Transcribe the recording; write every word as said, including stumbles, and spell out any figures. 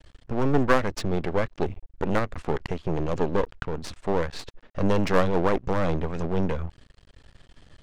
The woman brought it to me directly, but not before taking another look towards the forest, and then drawing a white blind over the window.